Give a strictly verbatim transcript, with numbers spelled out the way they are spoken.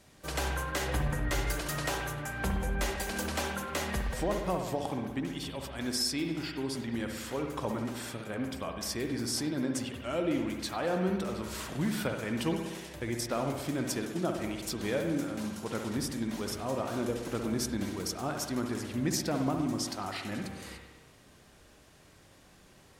Vor ein paar Wochen bin ich auf eine Szene gestoßen, die mir vollkommen fremd war bisher. Diese Szene nennt sich Early Retirement, also Frühverrentung. Da geht es darum, finanziell unabhängig zu werden. Ein Protagonist in den U S A oder einer der Protagonisten in den U S A ist jemand, der sich Mister Money Mustache nennt.